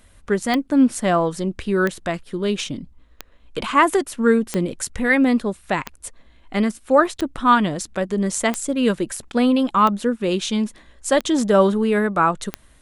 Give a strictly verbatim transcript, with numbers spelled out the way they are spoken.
present themselves in pure speculation. It has its roots in experimental facts and is forced upon us by the necessity of explaining observations such as those we are about to